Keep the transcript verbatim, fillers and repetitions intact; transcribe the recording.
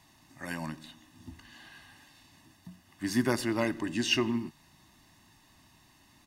rajonit. Vizita e sekretarit përgjithshëm